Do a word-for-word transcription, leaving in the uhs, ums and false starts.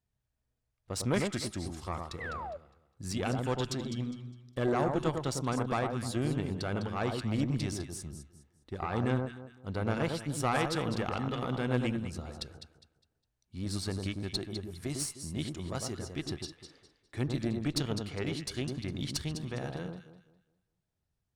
»Was möchtest du?« fragte er. Sie antwortete ihm, »Erlaube doch, dass meine beiden Söhne in deinem Reich neben dir sitzen, der eine an deiner rechten Seite und der andere an deiner linken Seite.« Jesus entgegnete, »Ihr wisst nicht, um was ihr da bittet. Könnt ihr den bitteren Kelch trinken, den ich trinken werde?«